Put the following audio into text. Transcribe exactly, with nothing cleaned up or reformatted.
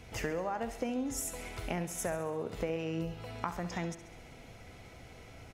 through a lot of things, and so they oftentimes